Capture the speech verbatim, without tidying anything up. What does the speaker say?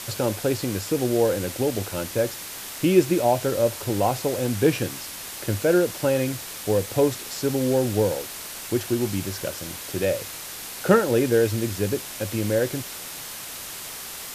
on placing the Civil War in a global context, he is the author of Colossal Ambitions, Confederate Planning for a Post-Civil War World, which we will be discussing today. Currently, there is an exhibit at the American